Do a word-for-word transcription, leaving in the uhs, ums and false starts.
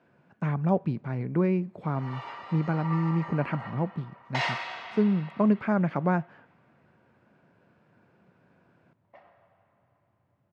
ตามเล่าปี่ไปด้วยความมีบารมีมีคุณธรรมของเล่าปี่นะครับซึ่งต้องนึกภาพนะครับว่า